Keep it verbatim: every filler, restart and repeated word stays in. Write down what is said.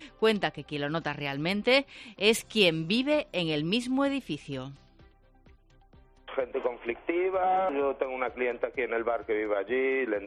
Cuenta que quien lo nota realmente es quien vive en el mismo edificio. Gente conflictiva, yo tengo una clienta aquí en el bar que vive allí, le